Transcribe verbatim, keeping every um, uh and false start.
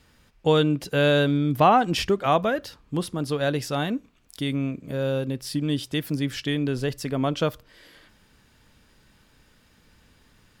Und ähm, war ein Stück Arbeit, muss man so ehrlich sein, gegen äh, eine ziemlich defensiv stehende sechziger Mannschaft.